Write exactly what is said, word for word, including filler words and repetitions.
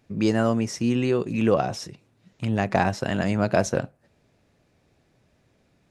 viene a domicilio y lo hace. En la casa, en la misma casa.